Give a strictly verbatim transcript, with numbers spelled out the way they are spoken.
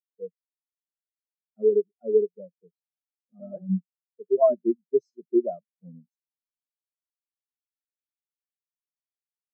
I would have, I would have bet this. Um, but this is a big, this is a big out performance.